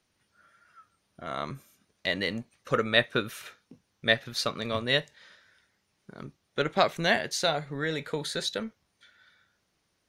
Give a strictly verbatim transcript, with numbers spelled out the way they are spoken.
um, and then put a map of map of something on there. Um, but apart from that, it's a really cool system.